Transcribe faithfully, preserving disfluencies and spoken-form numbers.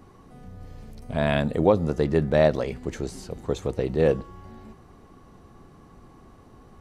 And it wasn't that they did badly, which was, of course, what they did.